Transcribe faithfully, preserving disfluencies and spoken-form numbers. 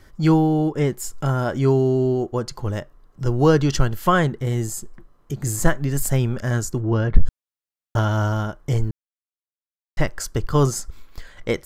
your it's uh your what do you call it? The word you're trying to find is exactly the same as the word uh in text, because it's